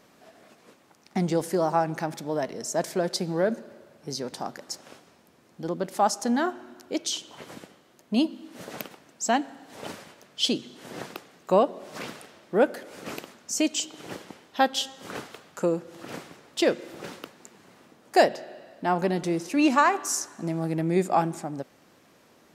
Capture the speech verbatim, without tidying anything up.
And you'll feel how uncomfortable that is. That floating rib is your target. A little bit faster now. Ich, ni, san, shi, go, ruk, sich, hach, ku, chu. Good. Now we're going to do three heights, and then we're going to move on from the